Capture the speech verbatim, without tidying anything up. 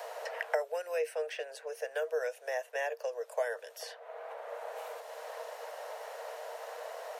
are one-way functions with a number of mathematical requirements.